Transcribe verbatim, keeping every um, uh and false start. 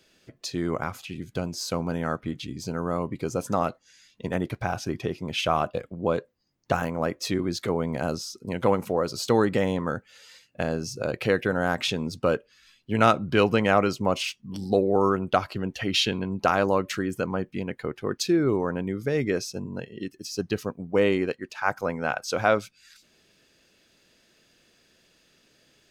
to after you've done so many R P Gs in a row, because that's not in any capacity taking a shot at what Dying Light two is going as, you know, going for as a story game or as uh, character interactions, but you're not building out as much lore and documentation and dialogue trees that might be in a KOTOR two or in a New Vegas. And it, it's a different way that you're tackling that. So have